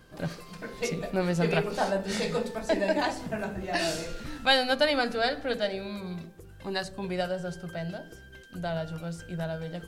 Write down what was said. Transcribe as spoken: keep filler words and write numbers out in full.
Sí, només entrar. Jo havia portat la T C per si de cas, però no tenia res. Bueno, no tenim el Joel, però tenim unes convidades estupendes de la Joves i de la Vella.